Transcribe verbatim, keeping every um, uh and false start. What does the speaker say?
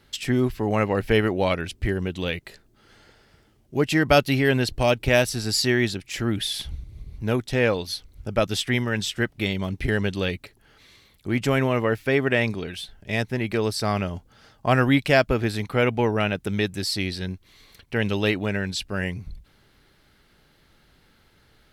It's true for one of our favorite waters, Pyramid Lake. What you're about to hear in this podcast is a series of truths, no tales, about the streamer and strip game on Pyramid Lake. We join one of our favorite anglers, Anthony Golisano, on a recap of his incredible run at the mid this season during the late winter and spring.